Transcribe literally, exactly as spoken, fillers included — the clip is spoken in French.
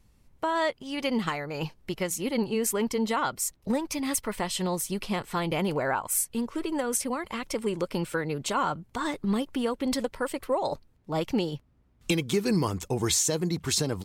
But you didn't hire me because you didn't use LinkedIn Jobs. LinkedIn has professionals you can't find anywhere else, including those who aren't actively looking for a new job, but might be open to the perfect role, like me. In a given month, over seventy percent of